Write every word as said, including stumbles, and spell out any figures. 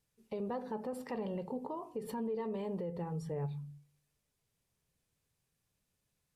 Hainbat gatazkaren lekuko izan dira mendeetan zehar.